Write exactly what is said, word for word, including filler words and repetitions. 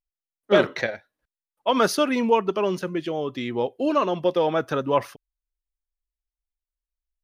Perché? Ho messo Rimworld per un semplice motivo. Uno, non potevo mettere Dwarf